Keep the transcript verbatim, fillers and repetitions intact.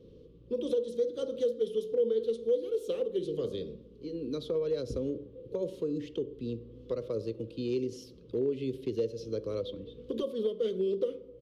Não estou satisfeito por causa do que as pessoas prometem as coisas e eles sabem o que eles estão fazendo. E na sua avaliação, qual foi o estopim para fazer com que eles hoje fizessem essas declarações? Porque eu fiz uma pergunta